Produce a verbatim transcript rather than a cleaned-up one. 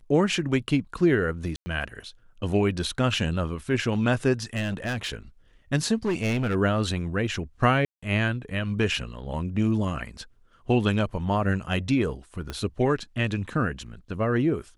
Or should we keep clear of these matters, avoid discussion of official methods and action, and simply aim at arousing racial pride and ambition along new lines, holding up a modern ideal for the support and encouragement of our youth?